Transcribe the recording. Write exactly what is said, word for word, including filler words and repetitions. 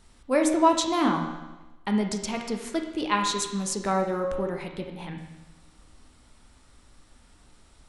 "Where's the watch now?" And the detective flicked the ashes from a cigar the reporter had given him.